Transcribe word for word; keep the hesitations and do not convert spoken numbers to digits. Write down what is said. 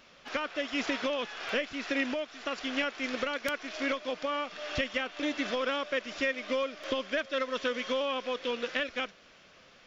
Καταιγιστικός, έχει στριμώξει στα σκοινιά την Μπράγκα, τη σφυροκοπά και για τρίτη φορά πετυχαίνει γκολ, το δεύτερο προσωπικό από τον Ελ Χαμπίμπ.